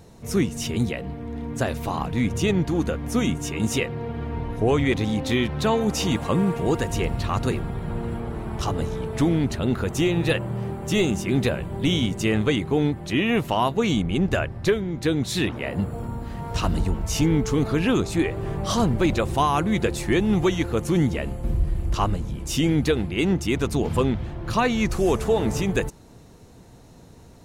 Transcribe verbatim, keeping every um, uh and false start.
最前沿，在法律监督的最前线，活跃着一支朝气蓬勃的检察队伍。他们以忠诚和坚韧，践行着立检为公、执法为民的铮铮誓言。他们用青春和热血捍卫着法律的权威和尊严。他们以清正廉洁的作风开拓创新的